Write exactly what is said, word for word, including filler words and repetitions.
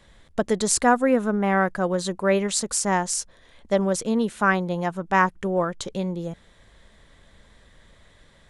But the discovery of America was a greater success than was any finding of a back door to India.